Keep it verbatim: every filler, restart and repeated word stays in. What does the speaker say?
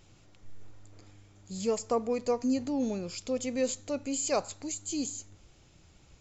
я с тобой так не думаю что тебе сто пятьдесят спустись